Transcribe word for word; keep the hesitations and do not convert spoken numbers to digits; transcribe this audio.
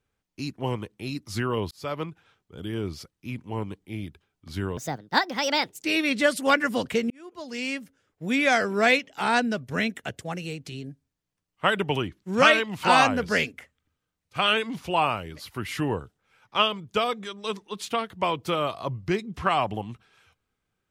eight one eight zero seven. That is eight one eight zero seven. Doug, how you been? Stevie, just wonderful. Can you believe we are right on the brink of twenty eighteen? Hard to believe. Right Time flies. on the brink. Time flies, for sure. Um, Doug, let, let's talk about uh, a big problem